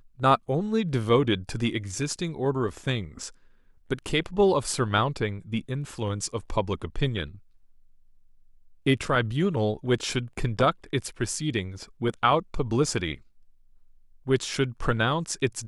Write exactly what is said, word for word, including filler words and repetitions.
not only devoted to the existing order of things, but capable of surmounting the influence of public opinion. A tribunal which should conduct its proceedings without publicity, which should pronounce its